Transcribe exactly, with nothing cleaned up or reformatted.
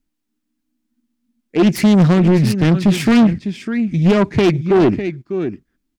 eighteen hundreds dentistry? dentistry? Yeah, okay, good. Okay, good.